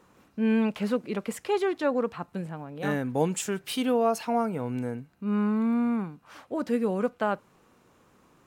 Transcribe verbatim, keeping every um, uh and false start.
음, 계속 이렇게 스케줄적으로 바쁜 상황이요? 네, 멈출 필요와 상황이 없는. 음, 오, 되게 어렵다.